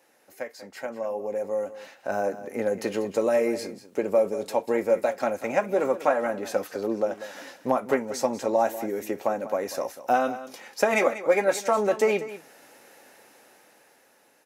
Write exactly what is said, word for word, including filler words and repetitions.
effects and tremolo or whatever, uh, you know, digital delays, a bit of over-the-top reverb, that kind of thing. Have a bit of a play around yourself, because it uh, might bring the song to life for you if you're playing it by yourself. Um, so anyway, we're going to strum the D